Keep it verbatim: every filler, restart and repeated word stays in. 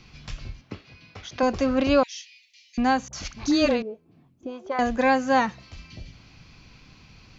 Что ты врешь? У нас в Кирове сейчас гроза.